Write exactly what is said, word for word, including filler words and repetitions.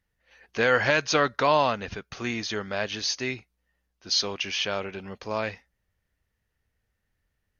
"Their heads are gone, if it please your Majesty," the soldiers shouted in reply.